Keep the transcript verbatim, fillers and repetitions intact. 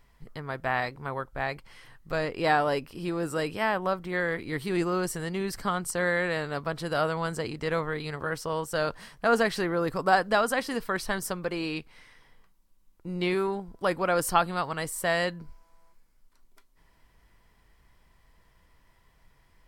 in my bag, my work bag. But yeah, like he was like, yeah, I loved your, your Huey Lewis and the News concert and a bunch of the other ones that you did over at Universal. So that was actually really cool. That that was actually the first time somebody knew like what I was talking about when I said